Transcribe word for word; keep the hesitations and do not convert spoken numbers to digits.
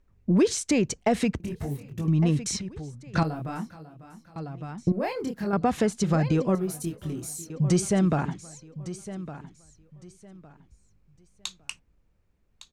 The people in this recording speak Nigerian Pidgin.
Which state Efik people dominate? Calabar. Calabar. When the Calabar festival they always take place? December. December. December.